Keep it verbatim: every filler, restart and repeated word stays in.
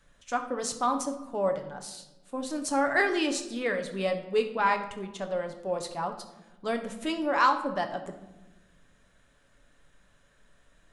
struck a responsive chord in us. For since our earliest years we had wigwagged to each other as Boy Scouts, learned the finger alphabet of the